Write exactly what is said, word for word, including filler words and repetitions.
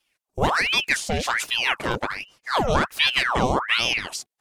We make decisions for your company. You work for the lower mayors.